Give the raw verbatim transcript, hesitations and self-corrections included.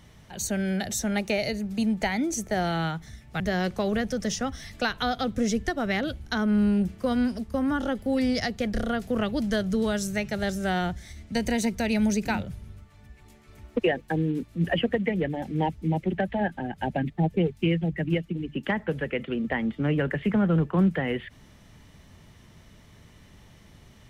Són, són aquests vint anys de, de coure tot això. Clar, el, el projecte Babel, um, com, com es recull aquest recorregut de dues dècades de, de trajectòria musical? Sí, um, això que et deia m'ha portat a, a pensar què, què és el que havia significat tots aquests vint anys, no? I el que sí que m'adono compte és